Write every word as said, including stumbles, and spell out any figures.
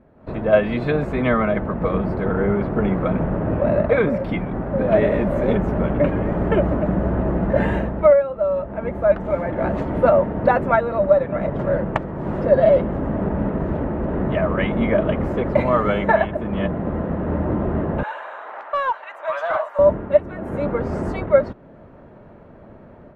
She does. You should have seen her when I proposed to her. It was pretty funny. It was cute, but it's it's funny. For real though, I'm excited to wear my dress. So that's my little wedding rant for today. Yeah, right. You got like six more wedding rants in you. Oh, it's been stressful. It's been super, super.